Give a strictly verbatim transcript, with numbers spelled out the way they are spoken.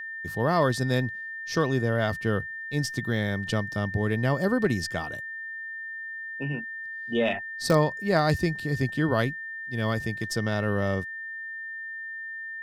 twenty-four hours. And then shortly thereafter, Instagram jumped on board, and now everybody's got it. Mm-hmm. Yeah. So yeah, I think I think you're right. You know, I think it's a matter of